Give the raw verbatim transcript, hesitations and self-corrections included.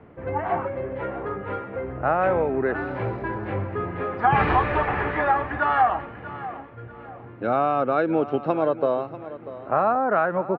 아이고 우울해. 자, 검정 두 개 나옵니다. 야, 라이머 좋다 말았다. 아, 라이머 거